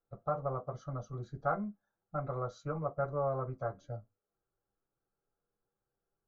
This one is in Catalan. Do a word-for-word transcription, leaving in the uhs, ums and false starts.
per part de la persona sol·licitant en relació amb la pèrdua de l'habitatge.